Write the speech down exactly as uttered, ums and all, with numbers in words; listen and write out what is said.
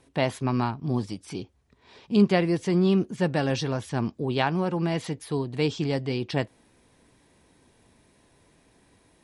pesmama, muzici. Intervju sa njim zabeležila sam u januaru mesecu dve hiljade četvrte.